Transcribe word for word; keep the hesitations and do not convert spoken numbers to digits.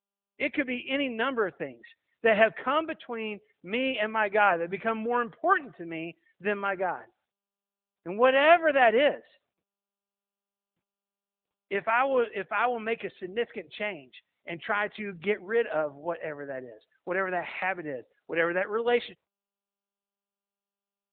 It could be any number of things that have come between me and my God, that become more important to me than my God. And whatever that is, if I will, if I will make a significant change and try to get rid of whatever that is, whatever that habit is, whatever that relationship,